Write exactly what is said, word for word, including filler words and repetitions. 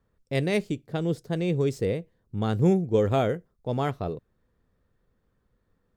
এনে শিক্ষানুষ্ঠানেই হৈছে মানুহ গঢ়াৰ কমাৰশাল